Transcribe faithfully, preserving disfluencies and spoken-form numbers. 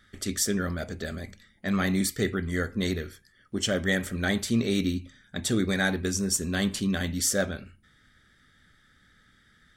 tick syndrome epidemic, and my newspaper, New York Native, which I ran from nineteen eighty until we went out of business in nineteen ninety-seven.